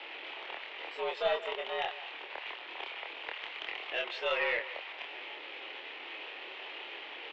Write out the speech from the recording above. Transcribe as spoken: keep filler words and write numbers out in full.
So we saw you take a nap. And I'm still here.